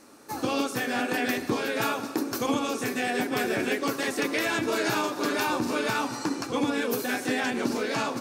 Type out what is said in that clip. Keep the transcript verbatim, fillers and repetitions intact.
Todo se ve al revés colgado, como docente después del recorte se queda colgado, colgado, colgado, como debuta hace años colgado.